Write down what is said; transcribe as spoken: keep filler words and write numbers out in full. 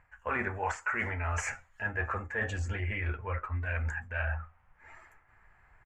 Only the worst criminals and the contagiously ill were condemned there.